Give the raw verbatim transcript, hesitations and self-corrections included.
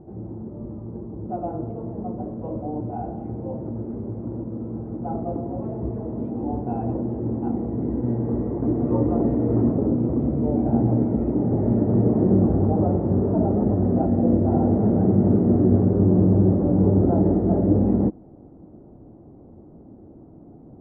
さんばん広瀬正人モーターじゅうご、さんばん小林康史モーターよんじゅうさん、よんばんエムゆきモーターはち、ごばん鈴原正孝モーターなな、ろくばん宇佐美十